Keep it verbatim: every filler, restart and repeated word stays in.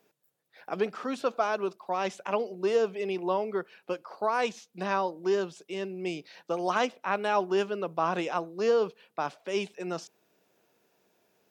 I've been crucified with Christ. I don't live any longer, but Christ now lives in me. The life I now live in the body, I live by faith in the